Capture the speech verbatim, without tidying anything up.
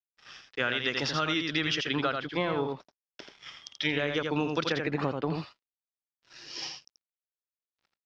तैयारी देखें सारी इतनी भी शटरिंग कर चुके हैं, वो इतनी रह गई। आपको मैं ऊपर चढ़ के दिखाता हूँ।